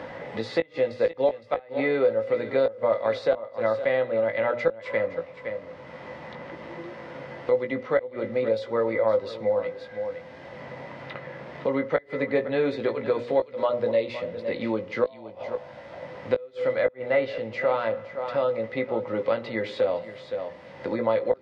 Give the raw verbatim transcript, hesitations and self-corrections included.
decisions that glorify you and are for the good of ourselves and our family and our, and our church family. Lord, we do pray you would meet us where we are this morning. Lord, we pray for the good news that it would go forth among the nations, that you would draw those from every nation, tribe, tongue, and people group unto yourself, that we might work